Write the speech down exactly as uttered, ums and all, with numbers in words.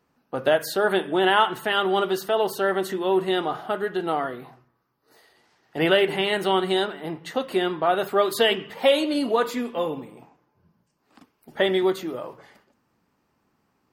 But that servant went out and found one of his fellow servants who owed him a hundred denarii. And he laid hands on him and took him by the throat, saying, pay me what you owe me. Pay me what you owe.